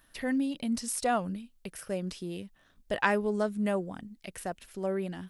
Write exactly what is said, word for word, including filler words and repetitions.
"Turn me into stone," exclaimed he, "but I will love no one except Florina."